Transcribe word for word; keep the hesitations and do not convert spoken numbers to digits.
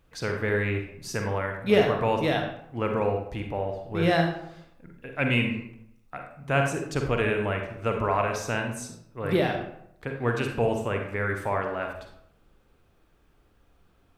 are very similar. Yeah, like we're both yeah. liberal people. With, yeah. I mean, that's it, to put it in like the broadest sense. Like, yeah. We're just both like very far left.